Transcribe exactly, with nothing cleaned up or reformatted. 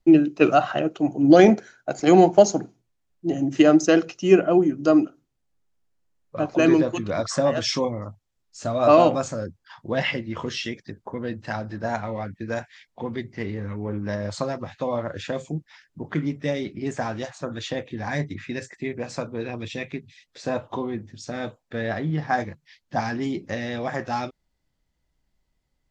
اللي بتبقى حياتهم اونلاين هتلاقيهم انفصلوا. يعني في امثال كتير قوي قدامنا، بقى هتلاقي كل من ده كتر بيبقى بسبب حياتهم. الشهرة، سواء بقى اه مثلا واحد يخش يكتب كومنت عند ده أو عند ده كومنت، والصانع محتوى شافه ممكن يتضايق يزعل يحصل مشاكل عادي. في ناس كتير بيحصل بينها مشاكل بسبب كومنت، بسبب آه، أي حاجة، تعليق، آه، واحد عمل